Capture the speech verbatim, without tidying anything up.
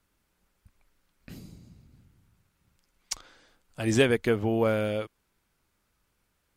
Allez-y avec vos, euh,